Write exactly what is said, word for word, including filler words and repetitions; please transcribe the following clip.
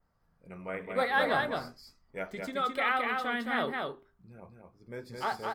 in a way. Wait, hang on, hang on. Yeah. Did yeah. you not Did get, you out, get out and try and help? help? No, no. It was emergency. I, I,